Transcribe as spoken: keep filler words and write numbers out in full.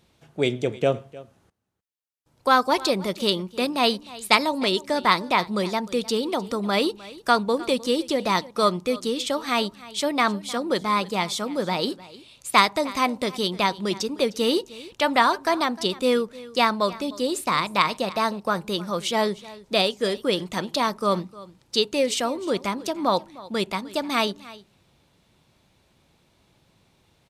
huyện Giồng Trôm. Qua quá trình thực hiện, đến nay, xã Long Mỹ cơ bản đạt mười lăm tiêu chí nông thôn mới, còn bốn tiêu chí chưa đạt gồm tiêu chí số hai, số năm, số mười ba và số mười bảy. Xã Tân Thanh thực hiện đạt mười chín tiêu chí, trong đó có năm chỉ tiêu và một tiêu chí xã đã và đang hoàn thiện hồ sơ để gửi huyện thẩm tra gồm chỉ tiêu số mười tám chấm một, mười tám chấm hai,